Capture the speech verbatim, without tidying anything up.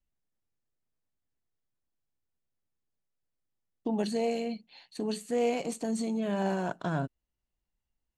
Su merced, su merced está enseñada.